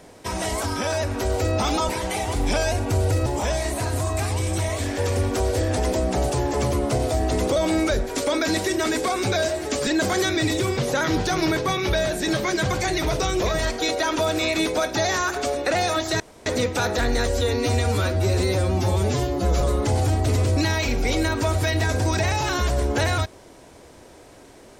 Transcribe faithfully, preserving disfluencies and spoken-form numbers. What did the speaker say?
Zinafanya mini jum samtamu mepombe zinafanya paka ni wadonge oya kitambo nilipotea leo shajipata niache nini magerea moyo na hivi navopenda kurea leo